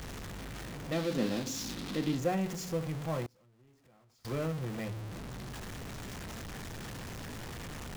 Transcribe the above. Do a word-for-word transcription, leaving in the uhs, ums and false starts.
Nevertheless, the desired stopping points on these grounds will remain.